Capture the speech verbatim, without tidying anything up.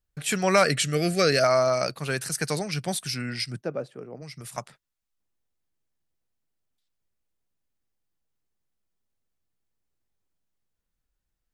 Actuellement là et que je me revois il y a quand j'avais treize-quatorze ans, je pense que je je me tabasse, tu vois? Genre vraiment je me frappe.